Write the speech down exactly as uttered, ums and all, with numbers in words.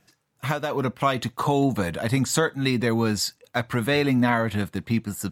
how that would apply to COVID. I think certainly there was a prevailing narrative that people